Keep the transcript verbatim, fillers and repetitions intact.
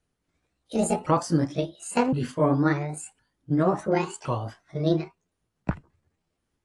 It is approximately seventy-four miles northwest of Helena.